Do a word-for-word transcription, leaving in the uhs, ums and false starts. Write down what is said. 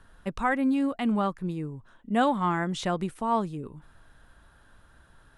I pardon you and welcome you. No harm shall befall you.